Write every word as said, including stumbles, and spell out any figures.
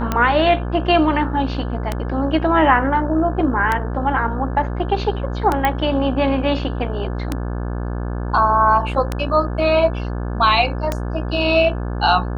মায়ের থেকে মনে হয় শিখে থাকি। তুমি কি তোমার রান্নাগুলো কি মা তোমার আম্মুর কাছ থেকে শিখেছো নাকি নিজে নিজেই শিখে নিয়েছো? আহ সত্যি বলতে মায়ের কাছ থেকে